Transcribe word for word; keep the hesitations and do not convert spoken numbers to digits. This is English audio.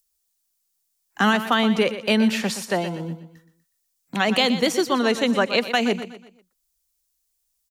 And I find it interesting. Again, this is one of those things, like if they had